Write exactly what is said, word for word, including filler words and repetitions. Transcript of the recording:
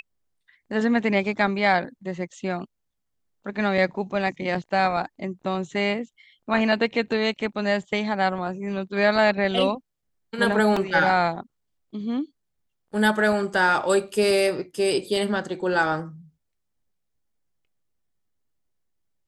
Entonces me tenía que cambiar de sección porque no había cupo en la que ya estaba. Entonces, imagínate que tuve que poner seis alarmas. Si no tuviera la de Ey, reloj, no una las pregunta, pudiera. Ujú. una pregunta. Hoy, ¿qué, qué, quiénes matriculaban?